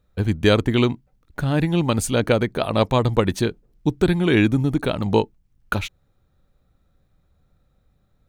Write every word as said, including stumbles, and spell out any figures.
പല വിദ്യാർത്ഥികളും കാര്യങ്ങൾ മനസ്സിലാക്കാതെ കാണാപ്പാഠം പഠിച്ച് ഉത്തരങ്ങൾ എഴുതുന്നത് കാണുമ്പോ കഷ്ട